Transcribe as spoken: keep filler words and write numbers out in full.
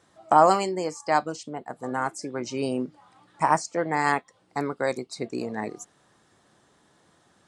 Following the establishment of the Nazi regime, Pasternak emigrated to the United States.